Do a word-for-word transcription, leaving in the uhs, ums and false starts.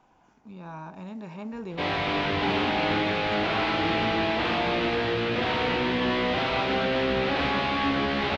Yeah, and then the handle they hold.